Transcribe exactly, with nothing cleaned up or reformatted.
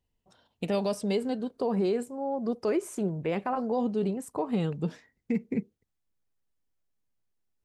Então eu gosto mesmo é do torresmo do toicinho, bem aquela gordurinha escorrendo.